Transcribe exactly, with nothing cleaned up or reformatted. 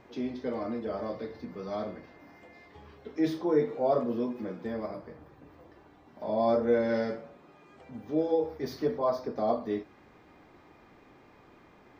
change करवाने जा रहा होता है किसी बाज़ार में, तो इसको एक और बुज़ुर्ग मिलते हैं वहाँ पे, और वो इसके पास किताब देख